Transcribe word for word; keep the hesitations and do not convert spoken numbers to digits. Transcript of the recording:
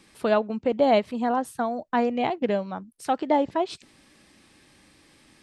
foi algum P D F em relação a eneagrama. Só que daí faz